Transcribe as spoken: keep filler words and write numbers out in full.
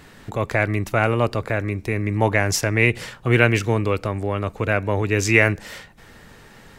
akár mint vállalat, akár mint én, mint magánszemély, amire nem is gondoltam volna korábban, hogy ez ilyen